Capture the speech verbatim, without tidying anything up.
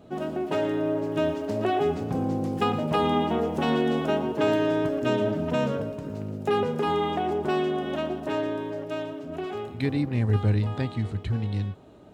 Good evening, everybody, and thank you for tuning in